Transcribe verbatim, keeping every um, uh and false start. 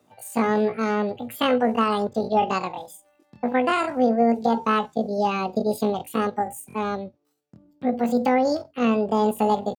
some um, example data into your database. So for that, we will get back to the uh, D D S I M examples um, repository and then select the